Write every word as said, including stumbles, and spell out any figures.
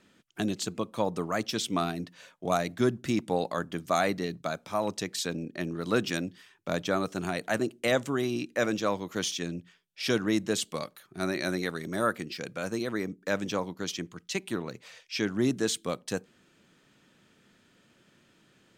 And it's a book called The Righteous Mind, Why Good People Are Divided by Politics and, and Religion by Jonathan Haidt. I think every evangelical Christian should read this book. I think, I think every American should, but I think every evangelical Christian particularly should read this book to